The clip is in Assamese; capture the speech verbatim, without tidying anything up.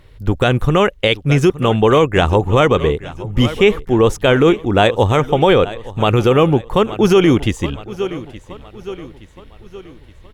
দোকানখনৰ এক নিযুত নম্বৰৰ গ্ৰাহক হোৱাৰ বাবে বিশেষ পুৰস্কাৰ লৈ ওলাই অহাৰ সময়ত মানুহজনৰ মুখখন উজলি উঠিছিল।